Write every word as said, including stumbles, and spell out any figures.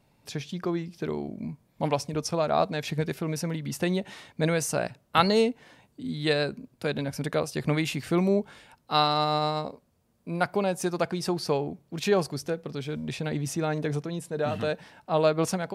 třeštíkový, kterou mám vlastně docela rád, ne všechny ty filmy se mi líbí stejně. Jmenuje se Anny, je to jeden, jak jsem říkal, z těch novějších filmů a nakonec je to takový sousou. Určitě ho zkuste, protože když je na i vysílání, tak za to nic nedáte, mm-hmm. ale byl jsem jako